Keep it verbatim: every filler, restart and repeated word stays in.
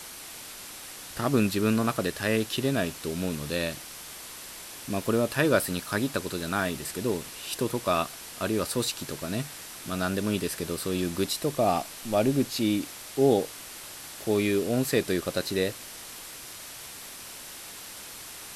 多分自分の中で耐えきれないと思うので、まあこれはタイガースに限ったことじゃないですけど、人とかあるいは組織とかね、まあ何でもいいですけど、そういう愚痴とか悪口をこういう音声という形で